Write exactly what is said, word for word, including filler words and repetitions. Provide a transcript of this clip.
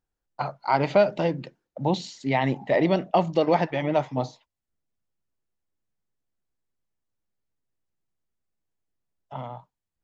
ع- عارفها. طيب بص، يعني تقريبا افضل واحد بيعملها في مصر. اه